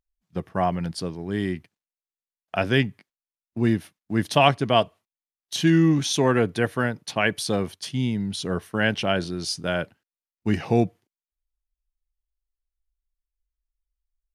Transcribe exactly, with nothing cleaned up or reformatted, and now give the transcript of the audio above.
the prominence of the league. I think we've we've talked about two sort of different types of teams or franchises that we hope